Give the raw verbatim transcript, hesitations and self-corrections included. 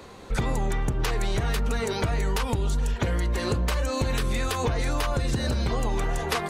Cool, baby, I ain't playing by your rules. Everything look better with a view. Why you always in the mood?